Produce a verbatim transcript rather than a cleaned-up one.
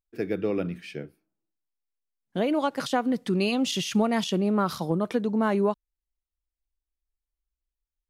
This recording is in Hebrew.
הגדול אני חושב. ראינו רק עכשיו נתונים ששמונה השנים האחרונות לדוגמה היו